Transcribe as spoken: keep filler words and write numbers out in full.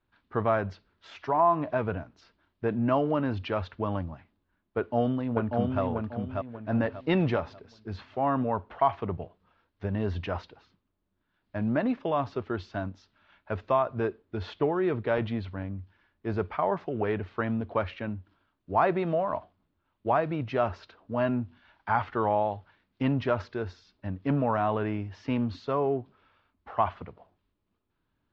provides strong evidence that no one is just willingly, but only when but compelled, only when compelled only when and compelled. That injustice is far more profitable than is justice. And many philosophers since have thought that the story of Gaiji's ring is a powerful way to frame the question, why be moral? Why be just when, after all, injustice and immorality seem so profitable?